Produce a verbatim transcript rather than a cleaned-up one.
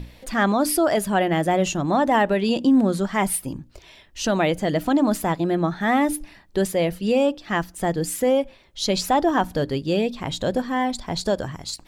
تماس و اظهار نظر شما درباره این موضوع هستیم. شماره تلفن مستقیم ما هست دو صفر یک هفت صفر سه شش هفت یک هشت هشت هشت هشت.